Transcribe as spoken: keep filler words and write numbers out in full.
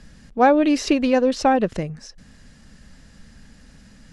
Why would he see the other side of things?